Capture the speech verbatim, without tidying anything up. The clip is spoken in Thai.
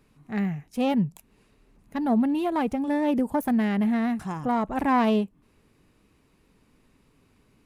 อ่าเช่นขนมมันนี้อร่อยจังเลยดูโฆษณานะคะกรอบอร่อย